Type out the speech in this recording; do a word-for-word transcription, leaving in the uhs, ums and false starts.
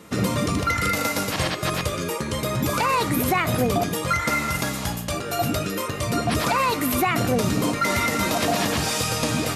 Exactly. Exactly.